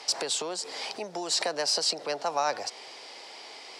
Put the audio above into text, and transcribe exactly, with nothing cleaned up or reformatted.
as pessoas em busca dessas cinquenta vagas.